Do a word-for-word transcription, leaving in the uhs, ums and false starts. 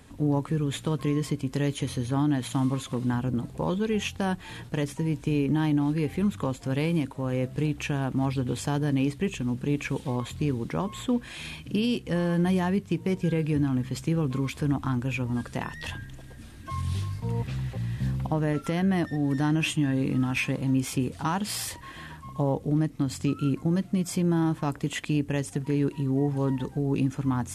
u okviru sto trideset treće sezone Somborskog narodnog pozorišta predstaviti najnovije filmsko ostvarenje koje priča možda do sada neispričanu priču o Steve Jobsu i e, najaviti peti regionalni festival društveno angažovanog teatra. Ove teme u današnjoj našoj emisiji Ars o umetnosti i umetnicima faktički predstavljaju i uvod u informacije